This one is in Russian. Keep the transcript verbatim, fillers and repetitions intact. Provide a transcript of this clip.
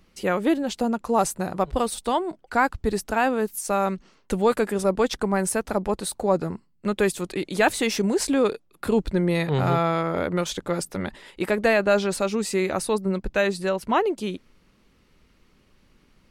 Я уверена, что она классная. Вопрос в том, как перестраивается твой, как разработчика, майндсет работы с кодом. Ну, то есть вот я все еще мыслю крупными uh-huh. э, мердж-реквестами. И когда я даже сажусь и осознанно пытаюсь сделать маленький,